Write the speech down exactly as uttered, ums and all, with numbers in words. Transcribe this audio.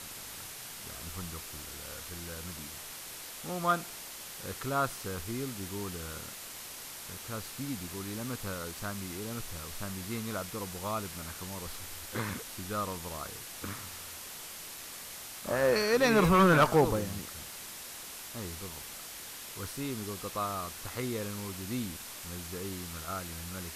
يعني فندق في المدينة. عموما كلاس فيلد يقول كلاس فيلد يقول إلى متى سامي إلى متى وسامي زين يلعب دور أبو غالب من ناكامورا سيزارو برايد إلين يرفعون العقوبة يعني. أي بالضبط. وسيم يقول قطع تحية للموجودين من الزعيم العالي من الملك